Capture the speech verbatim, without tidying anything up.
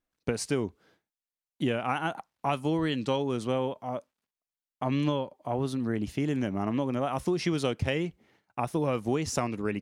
but still, yeah, I, I Ivorian Doll as well. I, I'm not. I wasn't really feeling it, man. I'm not gonna lie. I thought she was okay. I thought her voice sounded really